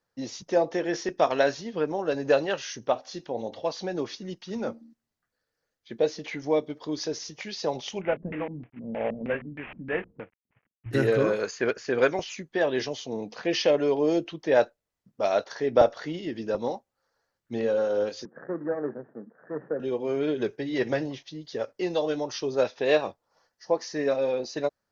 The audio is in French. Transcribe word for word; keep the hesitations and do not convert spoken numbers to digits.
Et si tu es intéressé par l'Asie, vraiment, l'année dernière, je suis parti pendant trois semaines aux Philippines. Je sais pas si tu vois à peu près où ça se situe, c'est en dessous de la Thaïlande, en Asie du Sud-Est. Et D'accord. euh, c'est c'est vraiment super, les gens sont très chaleureux, tout est à, bah, à très bas prix, évidemment. Mais euh, c'est très bien, les gens sont très chaleureux, le pays est magnifique, il y a énormément de choses à faire. Je crois que c'est euh, c'est l'un